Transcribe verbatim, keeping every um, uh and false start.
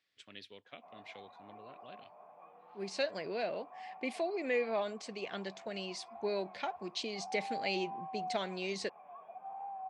twenties World Cup. I'm sure we'll come on to that later. We certainly will. Before we move on to the under twenties World Cup, which is definitely big time news